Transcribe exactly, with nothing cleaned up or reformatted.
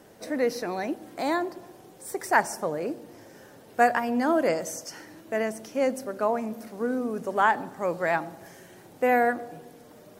traditionally and successfully, but I noticed that as kids were going through the Latin program, their